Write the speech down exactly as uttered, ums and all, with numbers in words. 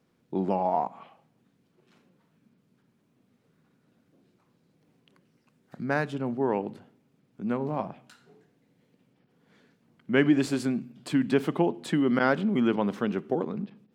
law. Imagine a world with no law. Maybe this isn't too difficult to imagine. We live on the fringe of Portland.